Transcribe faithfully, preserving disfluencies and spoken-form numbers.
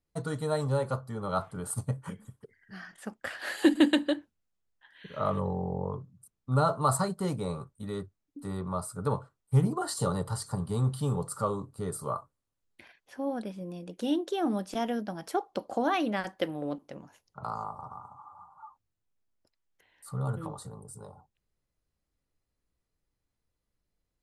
ないといけないんじゃないかっていうのがあってですね。あ、そっか。あのーな、まあ、最低限入れてますが、でも減りましたよね。確かに現金を使うケースは。そうですね。で、現金を持ち歩くのがちょっと怖いなっても思ってます。ああ、それはあるうん。かもしれないですね。